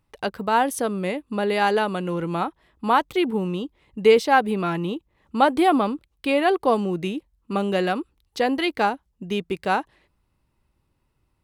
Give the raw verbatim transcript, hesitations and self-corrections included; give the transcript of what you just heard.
अखबारसबमे Malaya Manorama, Mathrubhumi, Deshabhimani, Madhyamam, Kerala Kaumudi, Mangalam, Chandrika, Deepika